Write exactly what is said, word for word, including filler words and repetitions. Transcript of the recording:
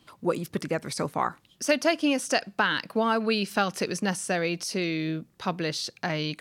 what you've put together so far. So taking a step back, why we felt it was necessary to publish a